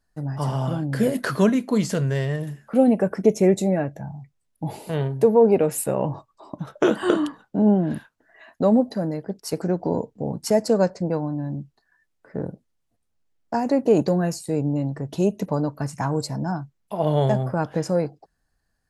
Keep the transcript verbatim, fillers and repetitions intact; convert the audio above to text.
네, 맞아. 아, 그런, 그, 그걸 잊고 있었네. 그러니까 그게 제일 중요하다. 어, 응, 뚜벅이로서. 음, 너무 편해. 그치? 그리고 뭐 지하철 같은 경우는 그 빠르게 이동할 수 있는 그 게이트 번호까지 나오잖아. 딱 그 어, 앞에 서 있고.